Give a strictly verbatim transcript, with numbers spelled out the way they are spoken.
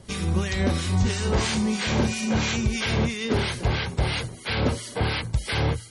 Clear to me.